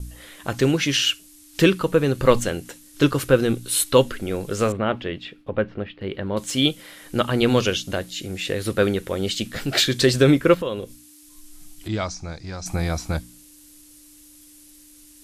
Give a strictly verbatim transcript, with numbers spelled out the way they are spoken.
a ty musisz tylko pewien procent, tylko w pewnym stopniu zaznaczyć obecność tej emocji, no a nie możesz dać im się zupełnie ponieść i krzyczeć do mikrofonu. Jasne, jasne, jasne.